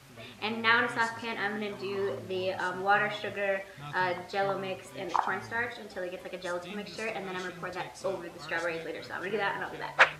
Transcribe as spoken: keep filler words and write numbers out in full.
And now in a saucepan, I'm going to do the um, water, sugar, uh, jello mix, and the cornstarch until it gets like a gelatin mixture, and then I'm going to pour that over the strawberries later. So I'm going to do that and I'll be back.